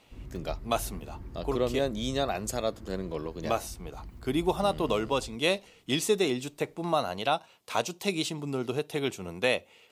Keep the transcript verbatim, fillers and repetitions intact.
든가. 맞습니다. 아, 그러면 이 년 안 살아도 되는 걸로 그냥. 맞습니다. 그리고 하나 음. 또 넓어진 게 일 세대 일 주택뿐만 아니라 다주택이신 분들도 혜택을 주는데